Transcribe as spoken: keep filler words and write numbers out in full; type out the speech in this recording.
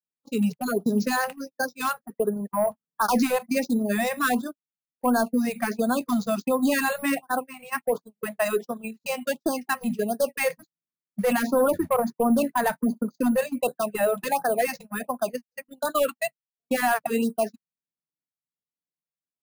iniciado quince de adjudicación que terminó ayer, diecinueve de mayo, con la adjudicación al consorcio Vial Armenia por cincuenta y ocho mil ciento ochenta millones de pesos de las obras que corresponden a la construcción del intercambiador de la carrera diecinueve con calle Segunda Norte y a la rehabilitación